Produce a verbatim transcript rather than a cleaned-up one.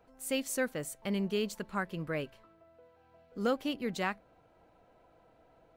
safe surface and engage the parking brake. Locate your jack.